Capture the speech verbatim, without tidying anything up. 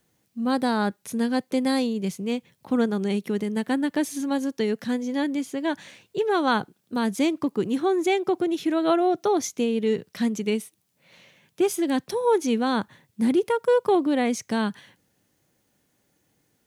まだつながってないですね。コロナの影響でなかなか進まずという感じなんですが、今は、まあ、全国日本全国に広がろうとしている感じです。ですが当時は成田空港ぐらいしか